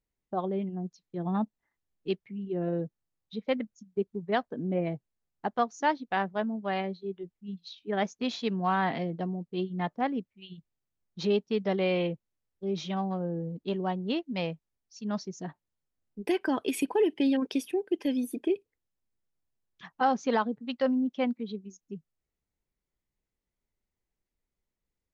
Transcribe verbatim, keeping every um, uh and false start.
parler une langue différente. Et puis, euh, j'ai fait de petites découvertes, mais à part ça, j'ai pas vraiment voyagé depuis. Je suis restée chez moi, euh, dans mon pays natal, et puis j'ai été dans les régions, euh, éloignées, mais sinon, c'est ça. D'accord. Et c'est quoi le pays en question que tu as visité? Ah, c'est la République dominicaine que j'ai visitée.